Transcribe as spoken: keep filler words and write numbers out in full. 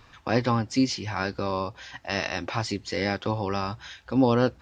或者當係支持下一個誒誒、呃、拍攝者啊都好啦。咁我覺得